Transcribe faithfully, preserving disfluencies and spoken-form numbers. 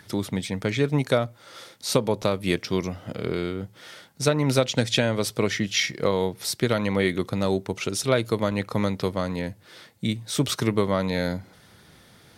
To ósmy dzień października, sobota, wieczór. Zanim zacznę, chciałem was prosić o wspieranie mojego kanału poprzez lajkowanie, komentowanie i subskrybowanie.